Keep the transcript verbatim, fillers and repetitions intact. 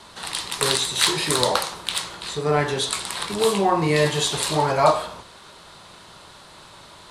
is the sushi roll. So then I just do one more in the end just to form it up.